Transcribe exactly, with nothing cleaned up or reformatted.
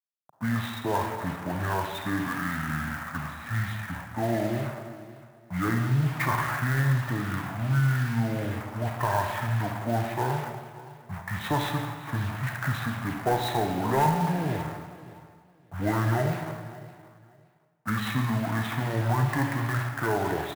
pesas, te pones a hacer eh, ejercicios, todo, y hay mucha gente, hay ruido, vos estás haciendo cosas, y quizás sentís que se te pasa volando. Bueno, ese, ese momento tenés que abrazar.